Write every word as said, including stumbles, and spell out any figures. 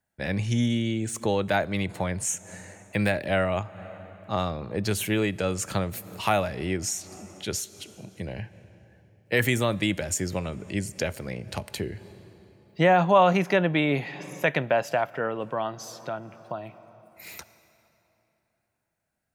and he scored that many points in that era. Um, it just really does kind of highlight he's just, you know, if he's not the best, he's one of he's definitely top two. Yeah, well, he's going to be second best after LeBron's done playing.